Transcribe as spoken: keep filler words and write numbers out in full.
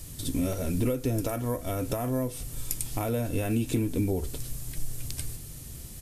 دلوقتي هنتعرف على يعني ايه كلمة import.